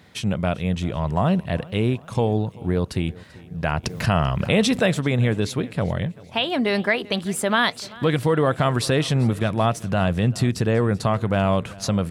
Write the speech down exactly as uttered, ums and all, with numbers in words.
about Angie online at a cole realty dot com. Angie, thanks for being here this week. How are you? Hey, I'm doing great. Thank you so much. Looking forward to our conversation. We've got lots to dive into today. We're going to talk about some of